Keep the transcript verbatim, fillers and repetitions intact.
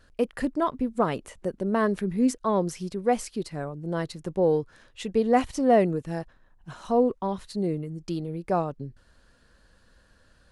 It could not be right that the man from whose arms he'd rescued her on the night of the ball should be left alone with her a whole afternoon in the deanery garden.